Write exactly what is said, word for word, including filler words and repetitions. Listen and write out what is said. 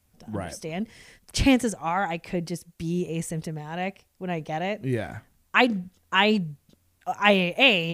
to right. understand. Chances are I could just be asymptomatic when I get it. Yeah. I, I, I, A,